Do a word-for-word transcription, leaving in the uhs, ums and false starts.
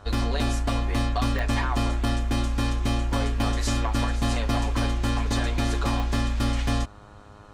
a glimpse of it, of that power. Right, you know, this is my first attempt. I'm gonna, I'm gonna turn the music on.